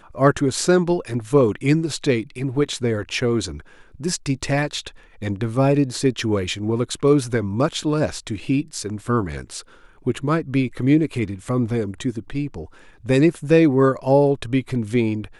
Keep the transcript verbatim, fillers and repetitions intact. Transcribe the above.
are to assemble and vote in the state in which they are chosen. This detached and divided situation will expose them much less to heats and ferments, which might be communicated from them to the people, than if they were all to be convened